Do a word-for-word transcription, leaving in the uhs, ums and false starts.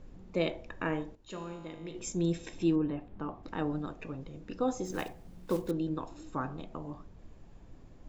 that I join that makes me feel left out I will not join them because it's like totally not fun at all